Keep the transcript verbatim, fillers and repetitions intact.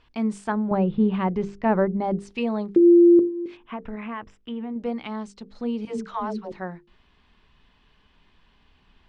In some way he had discovered Ned's feeling, had perhaps even been asked to plead his cause with her.